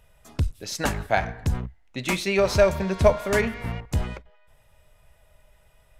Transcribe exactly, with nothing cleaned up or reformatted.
The snack pack. Did you see yourself in the top three?